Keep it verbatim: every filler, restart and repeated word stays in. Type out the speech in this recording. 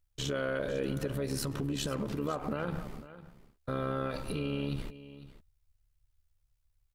że interfejsy są publiczne albo prywatne i